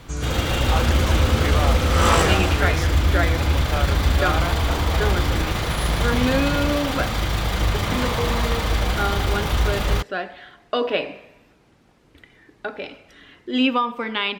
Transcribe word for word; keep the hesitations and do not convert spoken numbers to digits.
Dry your, dry your, don't, don't listen to me. Remove the um, one foot inside. Okay, okay. Leave on for nine